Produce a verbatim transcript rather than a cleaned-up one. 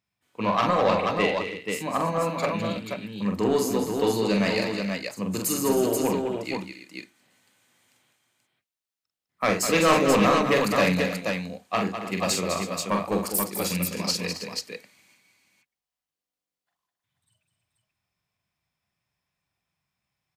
この穴を開けて、その穴の中にこの銅像、銅像じゃないや、その仏像を彫るっていう。はい、それがもう何百体もあるっていう場所がバックオークスっていう場所になってまして、